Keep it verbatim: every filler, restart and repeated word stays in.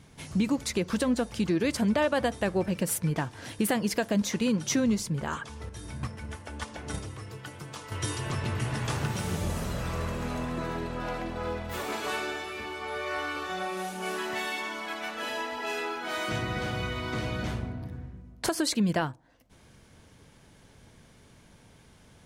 미국 측에 부정적 기류를 전달받았다고 밝혔습니다. 이상 이 시각 간추린 주요 뉴스입니다. 첫 소식입니다.